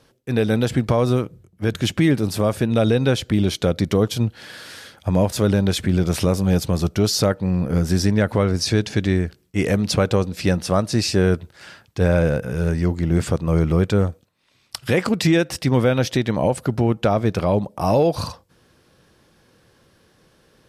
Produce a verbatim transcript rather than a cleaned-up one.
in der Länderspielpause wird gespielt und zwar finden da Länderspiele statt. Die Deutschen haben auch zwei Länderspiele, das lassen wir jetzt mal so durchsacken. Sie sind ja qualifiziert für die E M zwanzig vierundzwanzig. Der Jogi Löw hat neue Leute rekrutiert. Timo Werner steht im Aufgebot, David Raum auch.